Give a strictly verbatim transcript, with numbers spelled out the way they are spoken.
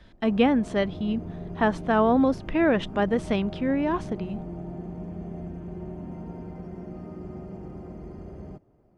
Again, said he, hast thou almost perished by the same curiosity?